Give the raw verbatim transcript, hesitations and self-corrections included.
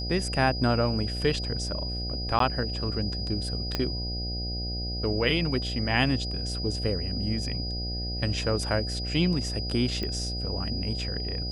This cat not only fished herself, but taught her children to do so too. The way in which she managed this was very amusing, and shows how extremely sagacious feline nature is.